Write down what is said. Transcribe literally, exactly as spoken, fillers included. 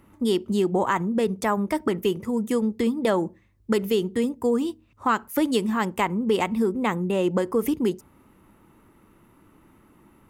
nghiệp nhiều bộ ảnh bên trong các bệnh viện thu dung tuyến đầu, bệnh viện tuyến cuối hoặc với những hoàn cảnh bị ảnh hưởng nặng nề bởi covid mười chín.